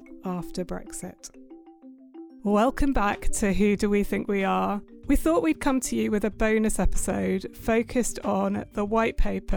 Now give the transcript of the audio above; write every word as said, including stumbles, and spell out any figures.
after Brexit. Welcome back to Who Do We Think We Are? We thought we'd come to you with a bonus episode focused on the white paper